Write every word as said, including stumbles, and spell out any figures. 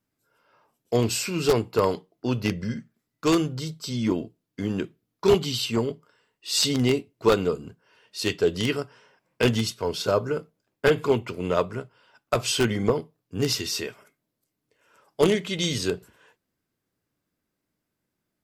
On sous-entend au début conditio, une condition sine qua non, c'est-à-dire indispensable, incontournable, absolument nécessaire. On utilise